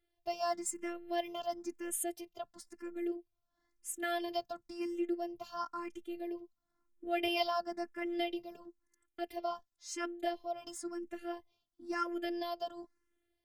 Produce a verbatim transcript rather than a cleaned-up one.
ತಯಾರಿಸಿದ ವರ್ಣರಂಜಿತ ಸಚಿತ್ರ ಪುಸ್ತಕಗಳು, ಸ್ನಾನದ ತೊಟ್ಟಿಯಲ್ಲಿಡುವಂತಹ ಆಟಿಕೆಗಳು, ಒಡೆಯಲಾಗದ ಕನ್ನಡಿಗಳು ಅಥವಾ ಶಬ್ದ ಹೊರಡಿಸುವಂತಹ ಯಾವುದನ್ನಾದರೂ